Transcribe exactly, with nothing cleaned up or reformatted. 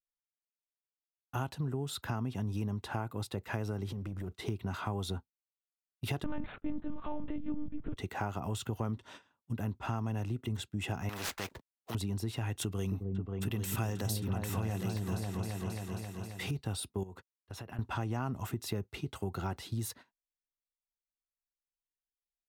Atemlos kam ich an jenem Tag aus der kaiserlichen Bibliothek nach Hause. Ich hatte meinen Spind im Raum der jungen Bibliothekare ausgeräumt und ein paar meiner Lieblingsbücher eingesteckt, um sie in Sicherheit zu bringen, für den Fall, dass jemand Feuer legt. Petersburg, das seit ein paar Jahren offiziell Petrograd hieß,